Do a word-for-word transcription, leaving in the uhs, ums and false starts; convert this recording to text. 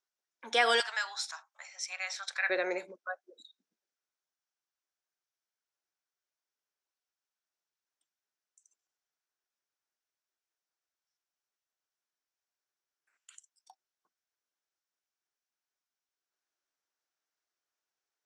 que hago lo que me gusta. Es decir, eso creo que también es muy valioso.